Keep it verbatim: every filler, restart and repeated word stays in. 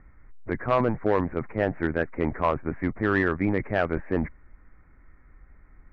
The common forms of cancer that can cause the superior vena cava syndrome